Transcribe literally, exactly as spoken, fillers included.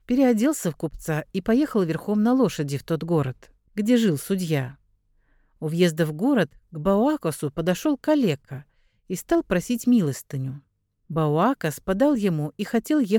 переоделся в купца и поехал верхом на лошади в тот город, где жил судья. У въезда в город к Бауакасу подошел калека и стал просить милостыню. Бауакас подал ему и хотел ехать